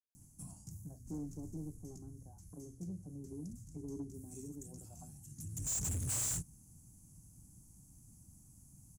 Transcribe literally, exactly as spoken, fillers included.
Nasqué a un poble de Salamanca, però la seva família era originària de Guardamar.